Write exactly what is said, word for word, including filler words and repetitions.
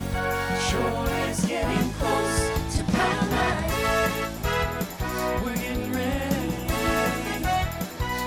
Sure is getting close to Power Night. We're getting ready.